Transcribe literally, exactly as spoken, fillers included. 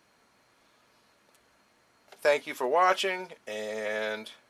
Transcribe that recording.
Thank you for watching, and